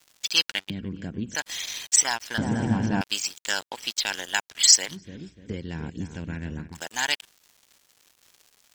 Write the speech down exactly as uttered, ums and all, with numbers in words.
Premierul Gavrița se află la, la vizită oficială la Bruxelles, de la instaurarea la guvernare.